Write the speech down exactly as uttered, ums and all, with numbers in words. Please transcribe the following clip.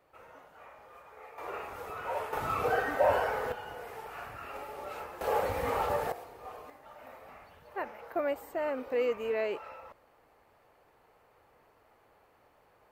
Vabbè, come sempre io direi